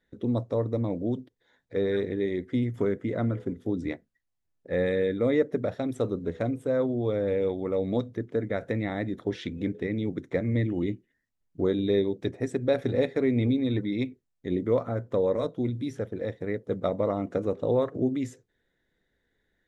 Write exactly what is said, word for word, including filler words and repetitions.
طول ما التور ده موجود آه، في في امل في الفوز يعني. آه، اللي هي بتبقى خمسة ضد خمسة و- ولو مت بترجع تاني عادي، تخش الجيم تاني وبتكمل وايه، وال- وبتتحسب بقى في الاخر ان مين اللي بي ايه اللي بيوقع التورات، والبيسة في الاخر هي بتبقى عبارة عن كذا تور وبيسة.